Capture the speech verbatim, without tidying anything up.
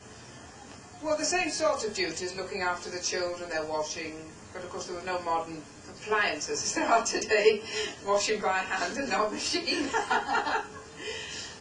Well, the same sort of duties, looking after the children, their washing, but of course there were no modern appliances as there are today, washing by hand and no machine.